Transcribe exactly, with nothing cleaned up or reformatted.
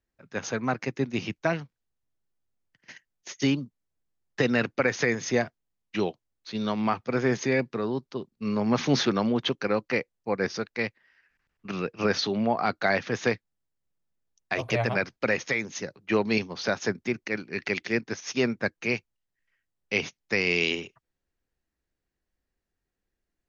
de hacer marketing digital sin tener presencia yo, sino más presencia de producto. No me funcionó mucho, creo que por eso es que re resumo a K F C. Hay okay, que ajá. tener presencia yo mismo, o sea, sentir que el, que el cliente sienta que este